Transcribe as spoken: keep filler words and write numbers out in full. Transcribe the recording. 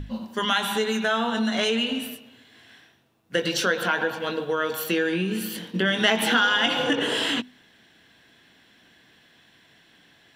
For my city, though, in the eighties, the Detroit Tigers won the World Series during that time.